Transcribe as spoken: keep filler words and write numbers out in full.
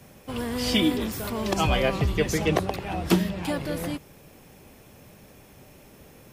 She is. Oh my gosh, she's still freaking.